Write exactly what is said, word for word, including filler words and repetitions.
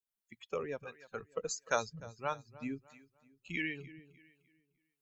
Victoria met her first cousin, Grand Duke Kirill.